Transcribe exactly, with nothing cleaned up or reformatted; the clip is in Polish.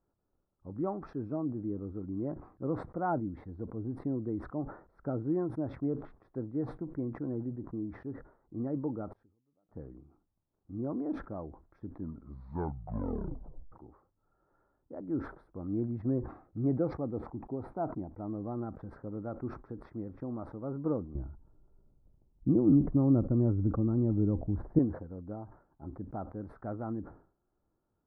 Objąwszy rządy w Jerozolimie, rozprawił się z opozycją judejską, skazując na śmierć czterdziestu pięciu najwybitniejszych i najbogatszych obywateli. Nie omieszkał przy tym zagłodków. Jak już wspomnieliśmy, nie doszła do skutku ostatnia, planowana przez Heroda tuż przed śmiercią masowa zbrodnia. Nie uniknął natomiast wykonania wyroku syn Heroda, Antypater, skazany